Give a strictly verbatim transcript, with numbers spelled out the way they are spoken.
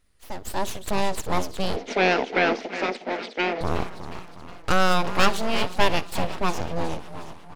Successful must be tried for successful experiment, and gradually credit to present need.